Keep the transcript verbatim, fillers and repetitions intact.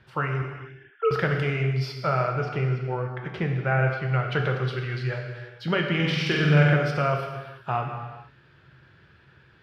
frame, those kind of games. Uh, this game is more akin to that if you've not checked out those videos yet. So you might be interested in that kind of stuff. Um,